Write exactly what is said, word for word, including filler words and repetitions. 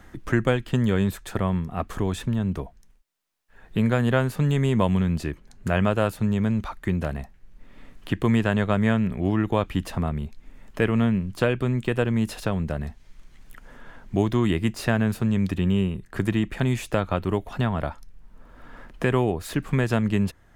불밝힌 여인숙처럼 앞으로 십 년도. 인간이란 손님이 머무는 집, 날마다 손님은 바뀐다네. 기쁨이 다녀가면 우울과 비참함이, 때로는 짧은 깨달음이 찾아온다네. 모두 예기치 않은 손님들이니 그들이 편히 쉬다 가도록 환영하라. 때로 슬픔에 잠긴